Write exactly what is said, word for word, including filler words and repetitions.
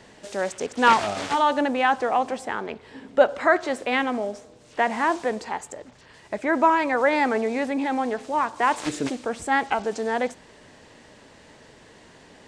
characteristics. Now, uh, not all going to be out there ultrasounding, but purchase animals that have been tested. If you're buying a ram and you're using him on your flock, that's fifty percent of the genetics.